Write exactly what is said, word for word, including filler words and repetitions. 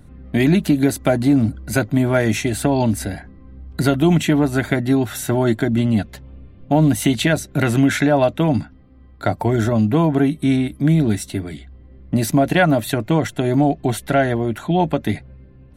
Великий господин, затмевающий солнце, задумчиво заходил в свой кабинет. Он сейчас размышлял о том, какой же он добрый и милостивый. Несмотря на все то, что ему устраивают хлопоты,